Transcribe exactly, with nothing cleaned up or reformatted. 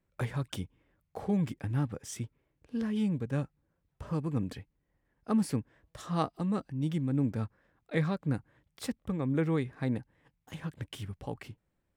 ꯑꯩꯍꯥꯛꯀꯤ ꯈꯣꯡꯒꯤ ꯑꯅꯥꯕ ꯑꯁꯤ ꯂꯥꯌꯦꯡꯕꯗ ꯐꯕ ꯉꯝꯗ꯭ꯔꯦ ꯑꯃꯁꯨꯡ ꯊꯥ ꯑꯃ ꯑꯅꯤꯒꯤ ꯃꯅꯨꯡꯗ ꯑꯩꯍꯥꯛꯅ ꯆꯠꯄ ꯉꯝꯂꯔꯣꯏ ꯍꯥꯏꯅ ꯑꯩꯍꯥꯛꯅ ꯀꯤꯕ ꯐꯥꯎꯈꯤ ꯫